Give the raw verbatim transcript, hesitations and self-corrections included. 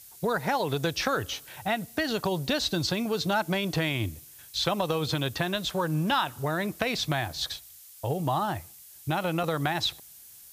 were held at the church and physical distancing was not maintained. Some of those in attendance were not wearing face masks. Oh my, not another mask.